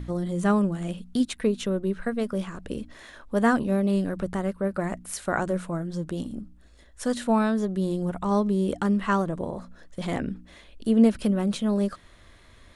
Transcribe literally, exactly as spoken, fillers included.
In his own way, each creature would be perfectly happy, without yearning or pathetic regrets for other forms of being. Such forms of being would all be unpalatable to him, even if conventionally